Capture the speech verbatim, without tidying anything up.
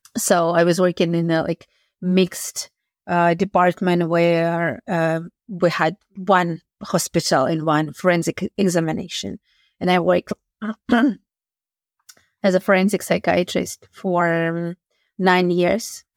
So I was working in a like mixed uh, department where uh, we had one hospital and one forensic examination. And I worked as a forensic psychiatrist for um, nine years.